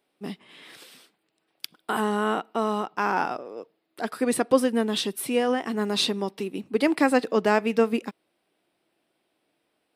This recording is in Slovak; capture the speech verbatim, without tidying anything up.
A, a, a ako keby sa pozrieť na naše ciele a na naše motívy. Budem kázať o Dávidovi a